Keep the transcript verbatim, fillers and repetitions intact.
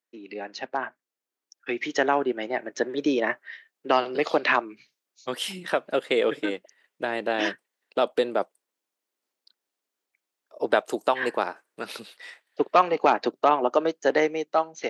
สี่เดือนใช่ป่ะเฮ้ยพี่จะเล่าดีไหมเนี่ยมันจะไม่ดีนะดอนไม่ควรทำโอเคครับโอเคโอเคได้ได้เราเป็นแบบโอ้แบบถูกต้องดีกว่าถูกต้องดีกว่าถูกต้องแล้วก็ไม่จะได้ไม่ต้องเสีย